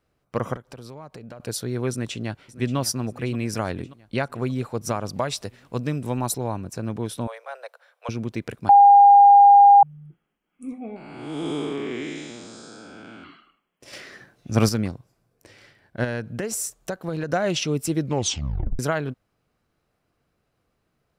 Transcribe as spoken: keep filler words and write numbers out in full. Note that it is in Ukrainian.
прохарактеризувати і дати своє визначення відносинам України і Ізраїлю. Як ви їх от зараз бачите? Одним-двома словами. Це не обов'язково іменник, може бути і прикметник. Зрозуміло. Десь так виглядає, що ці відносини Ізраїлю